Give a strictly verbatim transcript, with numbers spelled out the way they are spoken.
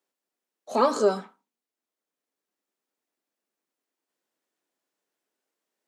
黄河